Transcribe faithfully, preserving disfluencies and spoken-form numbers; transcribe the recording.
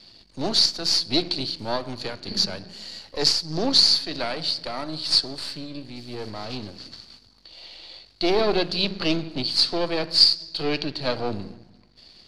muss das wirklich morgen fertig sein. Es muss vielleicht gar nicht so viel, wie wir meinen. Der oder die bringt nichts vorwärts, trödelt herum.